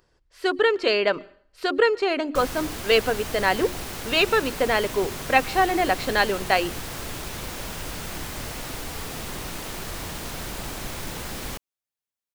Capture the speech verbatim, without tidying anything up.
శుభ్రం చేయడం. శుభ్రం చేయడం కోసం వేప విత్తనాలు. వేప విత్తనాలకు ప్రక్షాళన లక్షణాలు ఉంటాయి.